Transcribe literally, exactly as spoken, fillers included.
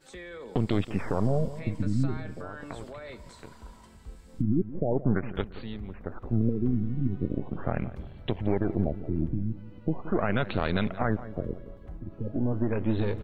Und durch die Sonne die Scheibenlichter ziehen muss das Klima gewesen sein. Doch wurde immer selten bis zu einer kleinen Eiszeit. Ich habe immer wieder diese